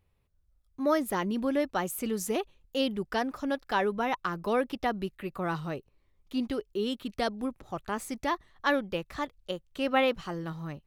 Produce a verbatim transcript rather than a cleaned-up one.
মই জানিবলৈ পাইছিলোঁ যে এই দোকানখনত কাৰোবাৰ আগৰ কিতাপ বিক্ৰী কৰা হয় কিন্তু এই কিতাপবোৰ ফটা চিটা আৰু দেখাত একেবাৰে ভাল নহয়।